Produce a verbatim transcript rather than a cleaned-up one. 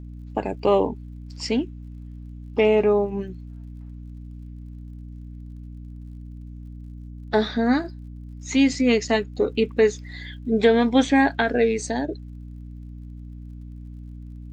para todo, ¿sí? Pero, ajá, sí, sí, exacto. Y pues yo me puse a, a revisar.